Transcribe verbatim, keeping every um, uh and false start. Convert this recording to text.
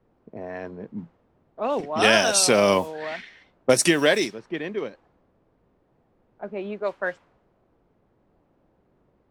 And oh wow. Yeah, so let's get ready. Let's get into it. Okay, you go first.